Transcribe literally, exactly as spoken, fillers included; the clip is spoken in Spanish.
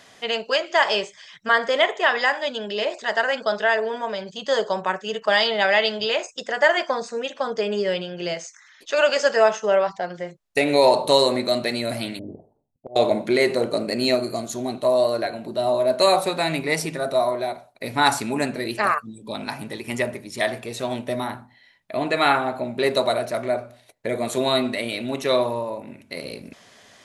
Tener en cuenta es mantenerte hablando en inglés, tratar de encontrar algún momentito de compartir con alguien en hablar inglés y tratar de consumir contenido en inglés. Yo creo que eso te va a ayudar bastante. Tengo todo mi contenido en inglés. Todo completo, el contenido que consumo en todo, la computadora, todo absolutamente en inglés y trato de hablar. Es más, simulo entrevistas Ah, con, con las inteligencias artificiales, que eso es un tema, es un tema completo para charlar. Pero consumo eh, mucho. eh,